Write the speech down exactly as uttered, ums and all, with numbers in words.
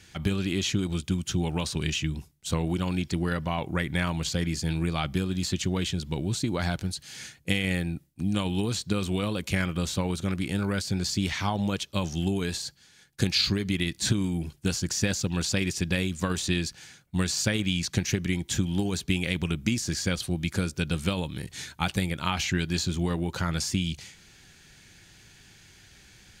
Ability issue, it was due to a Russell issue. So we don't need to worry about right now Mercedes in reliability situations, but we'll see what happens. And, you know, Lewis does well at Canada, so it's going to be interesting to see how much of Lewis contributed to the success of Mercedes today versus Mercedes contributing to Lewis being able to be successful because the development. I think in Austria, this is where we'll kind of see